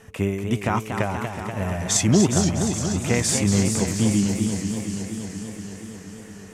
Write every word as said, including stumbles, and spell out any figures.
che di Kafka eh, si muta, anch'essi nei profili